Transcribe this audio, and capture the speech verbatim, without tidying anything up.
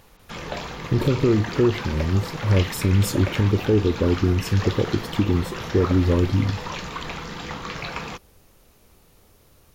Contemporary Persians have since returned the favor by being sympathetic students of Webley's ideas.